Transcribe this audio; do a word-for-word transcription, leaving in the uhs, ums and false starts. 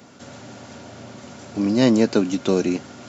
у меня нет аудитории